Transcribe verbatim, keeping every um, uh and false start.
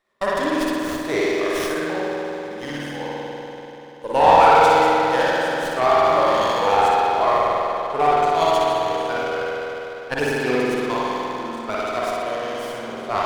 Our duties to state are simple, uniform. The law I was taken against is not coming on the last part, but on the conscience of the offender, and his guilt is compromised by the testimony of single facts.